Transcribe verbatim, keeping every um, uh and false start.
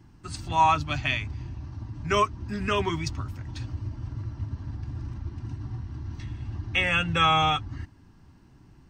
its flaws, but hey, no, no movie's perfect. And, uh,